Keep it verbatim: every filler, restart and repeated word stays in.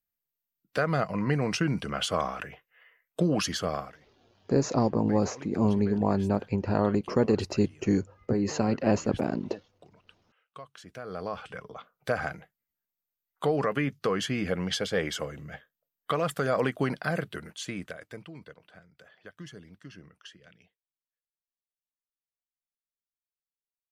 Tämä on minun syntymäsaari, Kuusisaari. This album was the only one not entirely credited to Bayside as a band. Kaksi tällä lahdella, tähän. Koura viittoi siihen, missä seisoimme. Kalastaja oli kuin ärtynyt siitä, etten tuntenut häntä, ja kyselin kysymyksiäni.